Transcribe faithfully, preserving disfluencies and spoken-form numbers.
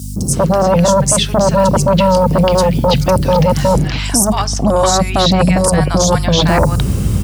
szituációsban is, hogy szeretnék, hogy ez mindenkivel így megtörténhet. Az, a szűiséget, az anyaságot,